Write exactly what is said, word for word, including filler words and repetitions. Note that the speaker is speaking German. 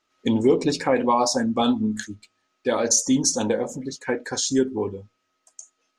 In Wirklichkeit war es ein Bandenkrieg, der als Dienst an der Öffentlichkeit kaschiert wurde.